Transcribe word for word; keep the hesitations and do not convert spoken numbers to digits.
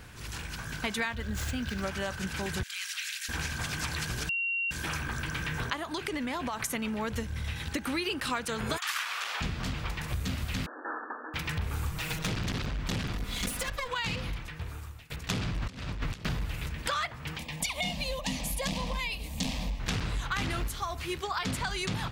I drowned it in the sink and wrote it up in folders. I don't look in the mailbox anymore. The, the greeting cards are left. Step away! God damn you! Step away! I know tall people, I tell you...